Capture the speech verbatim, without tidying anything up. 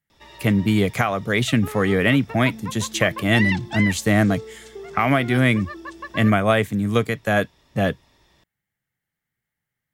can be a calibration for you at any point to just check in and understand, like, how am I doing in my life? And you look at that that